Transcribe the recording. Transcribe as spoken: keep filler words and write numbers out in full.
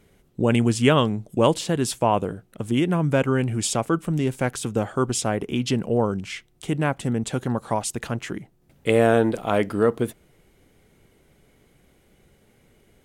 When he was young, Welch said his father, a Vietnam veteran who suffered from the effects of the herbicide Agent Orange, kidnapped him and took him across the country. And I grew up with